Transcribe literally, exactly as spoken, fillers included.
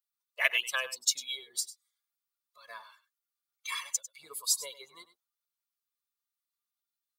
that many times in two years. But, uh, God, that's a beautiful snake, isn't it?